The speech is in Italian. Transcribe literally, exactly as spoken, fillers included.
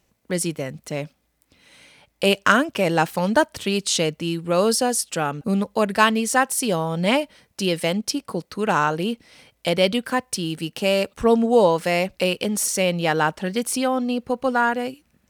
residente. È anche la fondatrice di Rosa's Drum, un'organizzazione di eventi culturali ed educativi che promuove e insegna le tradizioni popolari